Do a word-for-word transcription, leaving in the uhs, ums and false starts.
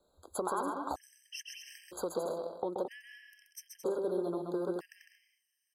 zum Ende zu den Bürgerinnen und Bürgern